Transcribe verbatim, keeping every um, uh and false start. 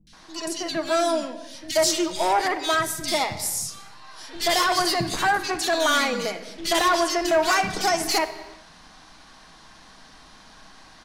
Into the room that you ordered my steps, that I was in perfect alignment, that I was in the right place at